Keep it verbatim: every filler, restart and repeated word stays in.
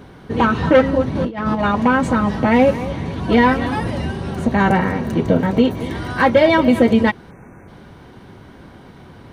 tahun yang lama sampai yang sekarang gitu. Nanti ada yang bisa dinaik